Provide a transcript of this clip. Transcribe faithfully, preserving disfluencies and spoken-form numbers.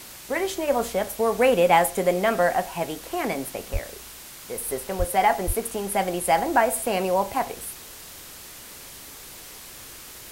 British naval ships were rated as to the number of heavy cannons they carried. This system was set up in sixteen seventy-seven by Samuel Pepys.